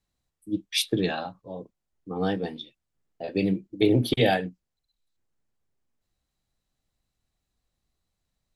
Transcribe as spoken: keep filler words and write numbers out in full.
Gitmiştir ya. O Nanay bence. Ya benim benimki yani.